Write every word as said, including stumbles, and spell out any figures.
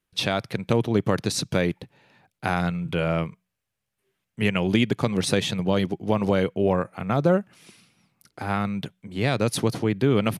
chat can totally participate and uh, you know, lead the conversone one way or another. And yeah, that's what we do. And of